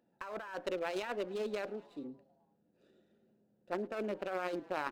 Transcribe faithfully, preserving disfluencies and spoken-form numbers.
Ara a treballar de vieia Rossini. Cantone treballa